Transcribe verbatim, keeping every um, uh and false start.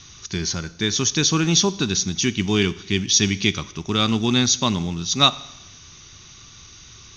定されて、そしてそれに沿ってですね、中期防衛力整備計画と、これはあのごねんスパンのものですが、